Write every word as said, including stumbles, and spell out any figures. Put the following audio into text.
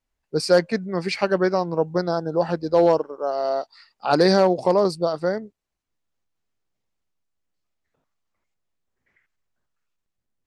بس اكيد مفيش حاجة بعيدة عن ربنا، يعني الواحد يدور آه، عليها وخلاص بقى، فاهم.